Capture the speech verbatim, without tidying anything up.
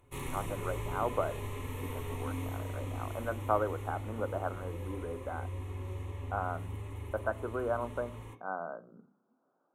content right now, but because we're working on it right now. And that's probably what's happening, but they haven't really relayed that um, effectively, I don't think. Um,